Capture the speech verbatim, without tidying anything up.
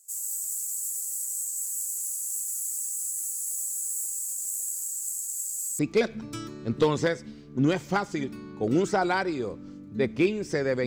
Entonces, no es fácil con un salario de quince, de veinte